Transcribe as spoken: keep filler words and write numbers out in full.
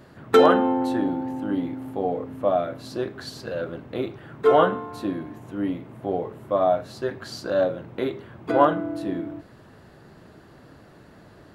One, two, three, four, five, six, seven, eight. One, two, three, four, five, six, seven, eight. One, two.